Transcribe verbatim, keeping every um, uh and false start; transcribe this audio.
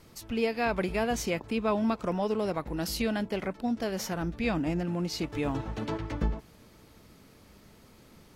Despliega brigadas y activa un macromódulo de vacunación ante el repunte de sarampión en el municipio.